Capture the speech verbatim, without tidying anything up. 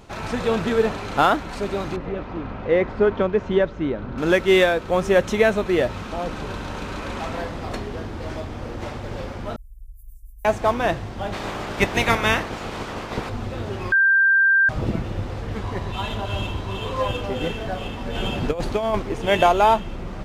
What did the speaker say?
हाँ एक सौ चौंतीस सी एफ सी है, मतलब कि कौन सी अच्छी गैस होती है? गैस कम है? कितनी कम है? दोस्तों इसमें डाला